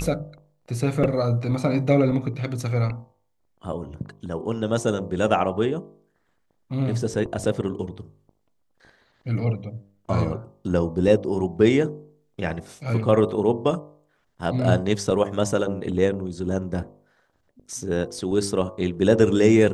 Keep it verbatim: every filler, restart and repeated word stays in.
نفسك تسافر مثلا ايه الدولة اللي ممكن تحب تسافرها؟ هقول لك لو قلنا مثلا بلاد عربية، نفسي امم. أسا- اسافر الاردن. الأردن. اه ايوه. لو بلاد اوروبية، يعني في في ايوه. قارة اوروبا، هبقى امم. نفسي اروح مثلا اللي هي نيوزيلندا، س- سويسرا، البلاد اللي هي